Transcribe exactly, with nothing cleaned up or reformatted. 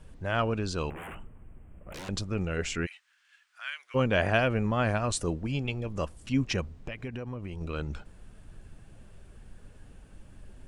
Now it is over. I enter the nursery. I am going to have in my house the weaning of the future beggardom of England.